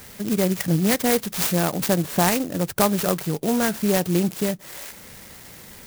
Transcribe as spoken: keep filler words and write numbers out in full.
En iedereen die gedoneerd heeft, dat is uh, ontzettend fijn. En dat kan dus ook heel online via het linkje.